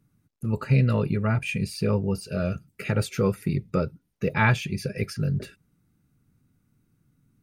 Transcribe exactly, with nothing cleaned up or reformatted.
The volcano eruption itself was a catastrophe, but the ash is excellent.